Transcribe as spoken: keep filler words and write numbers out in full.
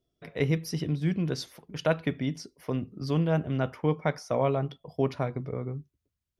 erhebt sich im Süden des Stadtgebiets von Sundern im Naturpark Sauerland-Rothaargebirge.